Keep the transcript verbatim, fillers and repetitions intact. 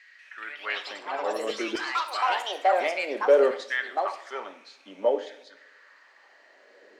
Good way of thinking. What are we going to do? Gaining is better. Gaining is better. Feelings, emotions.